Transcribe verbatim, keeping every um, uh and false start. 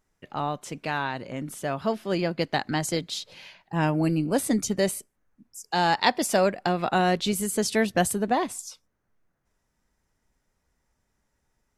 all to God. And so hopefully you'll get that message uh, when you listen to this uh, episode of uh, Jesus Sisters Best of the Best.